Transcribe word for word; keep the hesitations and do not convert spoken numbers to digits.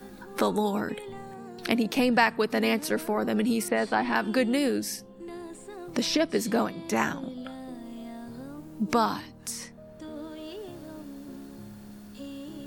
the Lord. And he came back with an answer for them, and he says, I have good news. The ship is going down. But